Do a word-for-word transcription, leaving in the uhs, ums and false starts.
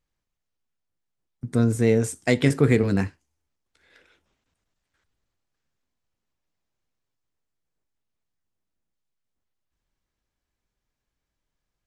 Entonces, hay que escoger una.